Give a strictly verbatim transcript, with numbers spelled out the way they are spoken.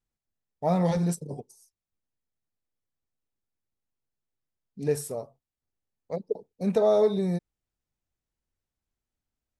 وانا الوحيد اللي لسه بدرس. لسه. انت انت بقى قول لي.